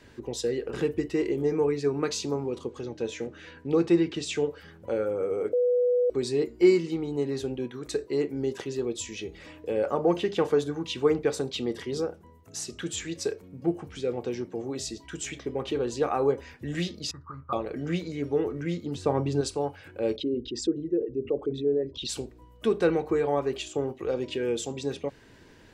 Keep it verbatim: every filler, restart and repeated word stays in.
je vous conseille, répétez et mémorisez au maximum votre présentation, notez les questions euh, posées, éliminez les zones de doute et maîtrisez votre sujet. Euh, un banquier qui est en face de vous, qui voit une personne qui maîtrise, c'est tout de suite beaucoup plus avantageux pour vous et c'est tout de suite le banquier va se dire ah ouais, lui il sait de quoi il parle, lui il est bon, lui il me sort un business plan euh, qui, est, qui est solide, des plans prévisionnels qui sont totalement cohérents avec son, avec, euh, son business plan.